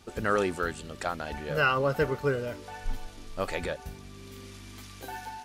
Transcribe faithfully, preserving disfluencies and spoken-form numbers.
an early version of Kanai Joe. No, I think we're clear there. Okay, good.